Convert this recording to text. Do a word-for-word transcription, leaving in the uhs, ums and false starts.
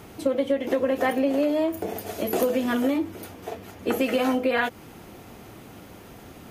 छोटे छोटे टुकड़े कर लिए हैं। इसको भी हमने इसी गेहूं के आटे